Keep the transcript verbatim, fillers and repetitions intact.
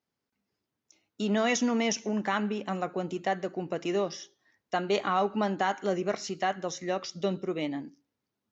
I no és només un canvi en la quantitat de competidors, també ha augmentat la diversitat dels llocs d'on provenen.